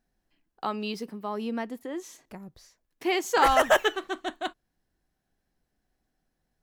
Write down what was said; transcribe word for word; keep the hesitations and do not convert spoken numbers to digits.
Our music and volume editors. Gabs. Piss off.